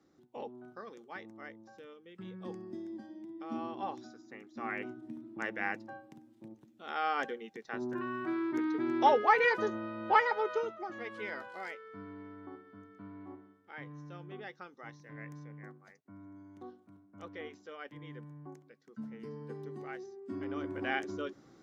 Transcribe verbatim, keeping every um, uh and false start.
Oh, pearly white. Alright, so maybe... Oh. Uh, oh, it's the same. Sorry. My bad. Uh, I don't need to touch the... the oh, why do I have to... Why have a toothbrush right here? Alright. Alright, so maybe I can't brush that, right? So never mind. Okay, so I do need the, the toothpaste, the toothbrush. I know it for that. So